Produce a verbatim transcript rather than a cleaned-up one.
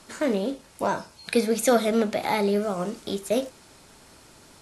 honey, well, because we saw him a bit earlier on eating.